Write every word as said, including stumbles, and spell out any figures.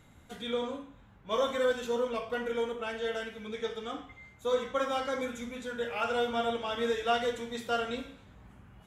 సిటీలోను మరొక ఇరవై ఐదు షోరూమ్లు అప్ కంట్రీలోను ప్లాన్ చేయడానికి ముందుకెళ్తున్నాం. సో ఇప్పటిదాకా మీరు చూపించిన ఆదర అభిమానాలు మా మీద ఇలాగే చూపిస్తారని